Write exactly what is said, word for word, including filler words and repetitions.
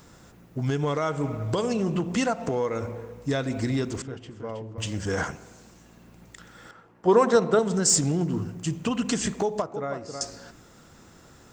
o memorável banho do Pirapora e a alegria do festival de inverno. Por onde andamos nesse mundo, de tudo que ficou para trás,